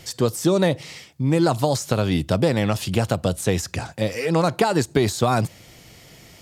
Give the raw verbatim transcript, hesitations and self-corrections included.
situazione nella vostra vita. Bene, è una figata pazzesca e non accade spesso, anzi